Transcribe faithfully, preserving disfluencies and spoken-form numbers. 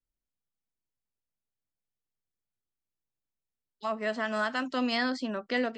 Ok, o sea, no da tanto miedo, sino que lo que